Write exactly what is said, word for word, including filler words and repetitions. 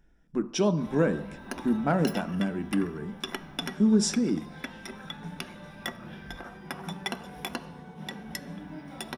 But John Brake, who married that Mary Bewery, who was he?